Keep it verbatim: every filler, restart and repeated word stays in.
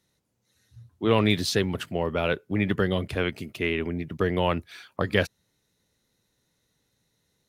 We don't need to say much more about it. We need to bring on Kevin Kincaid, and we need to bring on our guest.